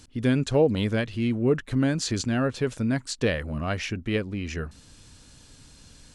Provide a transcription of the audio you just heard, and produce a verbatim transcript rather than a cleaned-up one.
He then told me that he would commence his narrative the next day when I should be at leisure.